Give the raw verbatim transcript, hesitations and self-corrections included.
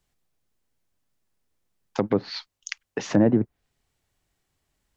طب بص، السنة دي